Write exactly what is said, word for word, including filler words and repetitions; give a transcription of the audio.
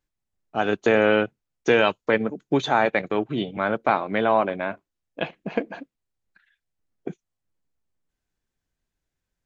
อาจจะเจอเจอเป็นผู้ชายแต่งตัวผู้หญิงมาหรือเปล่าไม่รอดเลยนะ